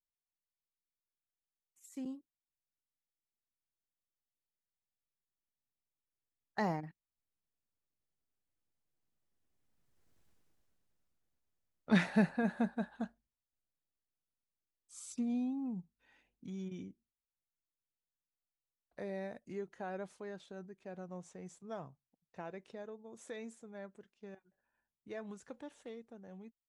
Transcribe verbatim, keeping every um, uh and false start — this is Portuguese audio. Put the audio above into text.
Sim. É. Sim. E, é, e o cara foi achando que era nonsense. Não, o cara que era o nonsense, né? Porque. E é a música perfeita, né? Muito